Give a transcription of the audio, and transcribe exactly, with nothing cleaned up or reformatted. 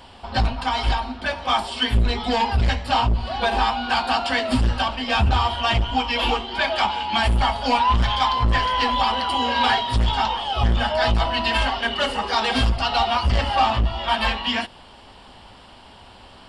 I am pepper strictly go better. Well, I'm not a trendsetter, me a laugh like Woody Woodpecker. Microphone pecker, testing one, two, my checker. The kind of rhythm shot me prefer, cause they better than a effer. And they be a